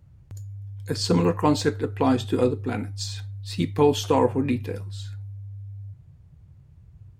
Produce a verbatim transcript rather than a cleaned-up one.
A similar concept applies to other planets. See Pole star for details.